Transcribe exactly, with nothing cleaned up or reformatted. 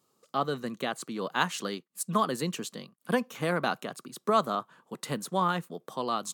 other than Gatsby or Ashley, it's not as interesting. I don't care about Gatsby's brother, or Ted's wife, or Pollard's